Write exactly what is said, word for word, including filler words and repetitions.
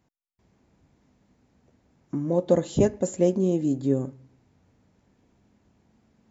моторхед последнее видео